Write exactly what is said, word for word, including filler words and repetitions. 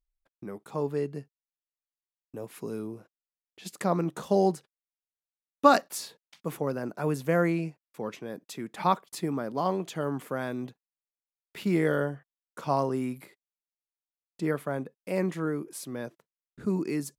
no COVID, no flu, just a common cold. But before then, I was very fortunate to talk to my long-term friend, peer, colleague, dear friend, Andrew Smith, who is